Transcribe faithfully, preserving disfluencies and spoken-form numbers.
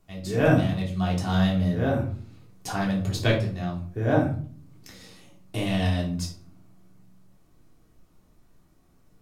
and to yeah. manage my time and yeah. time and perspective now. Yeah. And